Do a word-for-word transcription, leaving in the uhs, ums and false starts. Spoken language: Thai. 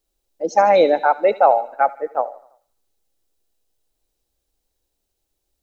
ไม่ใช่นะครับได้สองนะครับได้สอง